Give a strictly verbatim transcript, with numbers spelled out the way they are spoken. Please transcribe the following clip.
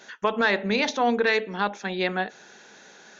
Wat my it meast oangrepen hat fan jimme